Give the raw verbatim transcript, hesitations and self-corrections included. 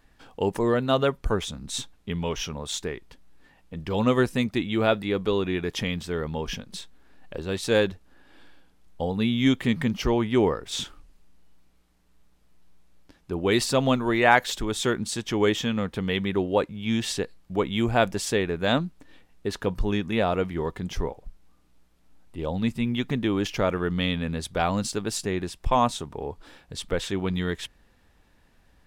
over another person's emotional state. And don't ever think that you have the ability to change their emotions. As I said, only you can control yours. The way someone reacts to a certain situation or to maybe to what you say, what you have to say to them is completely out of your control. The only thing you can do is try to remain in as balanced of a state as possible, especially when you're experiencing